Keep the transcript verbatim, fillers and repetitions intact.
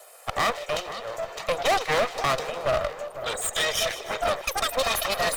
I'm Angel, and your girl falling in love. The station with the